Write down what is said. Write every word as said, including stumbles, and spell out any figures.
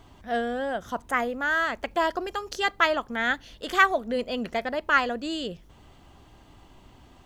เออขอบใจมากแต่แกก็ไม่ต้องเครียดไปหรอกนะอีกแค่หกเดือนเองเดี๋ยวแกก็ได้ไปแล้วดิ